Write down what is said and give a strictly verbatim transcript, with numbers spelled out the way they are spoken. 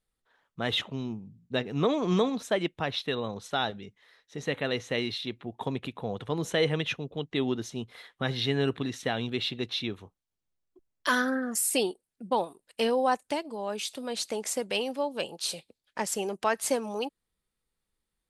Mas com. da- Não, não série pastelão, sabe? Sem ser aquelas séries tipo Comic Con. Tô falando série realmente com conteúdo, assim, mais de gênero policial, investigativo. Ah, sim. Bom, eu até gosto, mas tem que ser bem envolvente. Assim, não pode ser muito.